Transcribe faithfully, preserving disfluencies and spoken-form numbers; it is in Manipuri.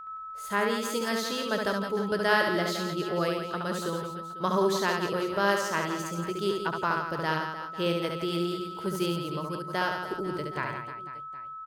ꯁꯥꯔꯤꯁꯤꯡ ꯑꯁꯤ ꯃꯇꯝ ꯄꯨꯝꯕꯗ ꯂꯁꯤꯡꯒꯤ ꯑꯣꯏ ꯑꯃꯁꯨꯡ ꯃꯍꯧꯁꯥꯒꯤ ꯑꯣꯏꯕ ꯁꯥꯔꯤꯁꯤꯡꯗꯒꯤ ꯑꯄꯥꯛꯄꯗ ꯍꯦꯟꯅ ꯇꯦꯜꯂꯤ, ꯈꯨꯖꯦꯡꯒꯤ ꯃꯍꯨꯠꯇ ꯈꯨꯎꯗ ꯇꯥꯏ꯫